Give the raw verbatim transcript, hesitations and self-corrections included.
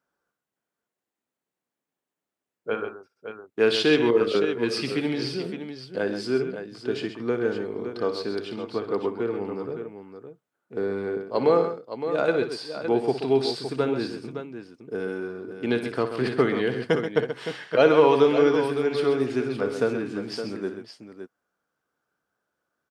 Evet, evet. Ya şey bu Ya arada şey bu eski arada film eski film izliyorum. Ya izliyorum. izlerim. Ya izlerim. Teşekkürler yani o Teşekkürler yani tavsiyeler o için mutlaka tavsiyeler için bakarım mutlaka onlara. bakarım onlara. Eee, Eee, ama ya ama evet, evet, ya Wolf of evet, the Wall Wolf of Street'i the ben Wall de Street'i izledim. ben de izledim. Eee, Eee, yine yine DiCaprio oynuyor. DiCaprio oynuyor. Galiba o adamın Galiba oynadığı o adamın filmlerin oynadığı çoğunu filmlerin izledim ben. çoğunu Sen de izledim ben. Sen izlemişsindir de dedim. izlemişsindir de